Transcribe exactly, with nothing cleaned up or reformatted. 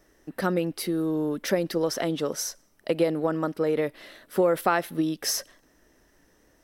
coming to train to Los Angeles again one month later for five weeks.